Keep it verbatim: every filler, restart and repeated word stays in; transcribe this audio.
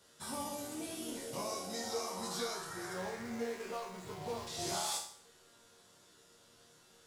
Hold me. Hug me, love me, judge me. The only name that love is the book. Yeah.